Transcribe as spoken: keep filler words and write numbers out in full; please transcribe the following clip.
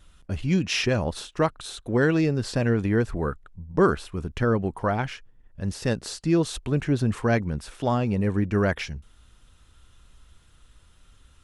A huge shell struck squarely in the center of the earthwork, burst with a terrible crash, and sent steel splinters and fragments flying in every direction.